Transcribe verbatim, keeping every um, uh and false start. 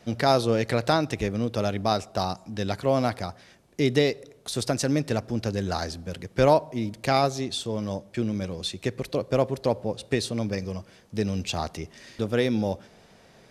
Un caso eclatante che è venuto alla ribalta della cronaca ed è sostanzialmente la punta dell'iceberg, però i casi sono più numerosi, che purtroppo, però purtroppo spesso non vengono denunciati. Dovremmo